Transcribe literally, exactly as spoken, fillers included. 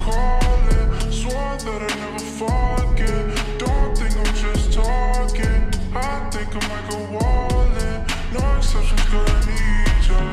calling, swore that I never forget. Don't think I'm just talking, I think I might go all in. No exceptions, girl, I need